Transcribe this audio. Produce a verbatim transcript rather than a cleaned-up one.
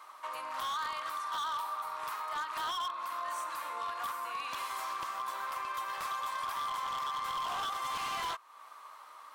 In meinen Traum, da gab es nur noch nichts.